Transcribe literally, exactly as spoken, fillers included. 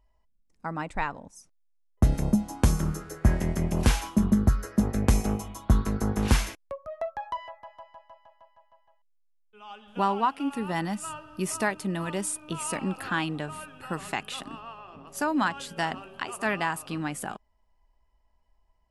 are my travels. While walking through Venice, you start to notice a certain kind of perfection. So much that I started asking myself,